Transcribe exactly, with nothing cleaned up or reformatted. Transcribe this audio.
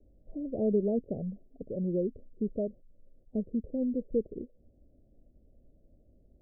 "Have all the lights on, at any rate," he said, as he turned the switches.